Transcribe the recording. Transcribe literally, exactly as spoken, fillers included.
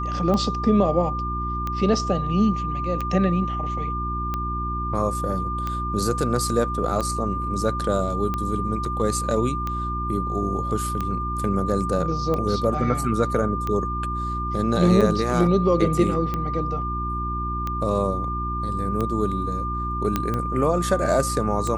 خلينا صادقين مع بعض، في ناس تنانين في المجال، تنانين حرفيا. اه فعلا، بالذات الناس اللي هي بتبقى اصلا مذاكره ويب ديفلوبمنت كويس قوي، بيبقوا وحوش في الم- في المجال ده. بالظبط وبرضه نفس ايوه. المذاكره نتورك، لان هي الهنود ليها الهنود بقوا جامدين قوي حتتين. في المجال ده. اه الهنود وال, وال... اللي هو شرق اسيا معظمهم